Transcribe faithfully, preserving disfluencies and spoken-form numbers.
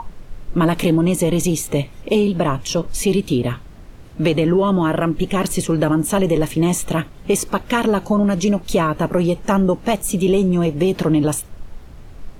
Ma la cremonese resiste e il braccio si ritira. Vede l'uomo arrampicarsi sul davanzale della finestra e spaccarla con una ginocchiata, proiettando pezzi di legno e vetro nella stanza.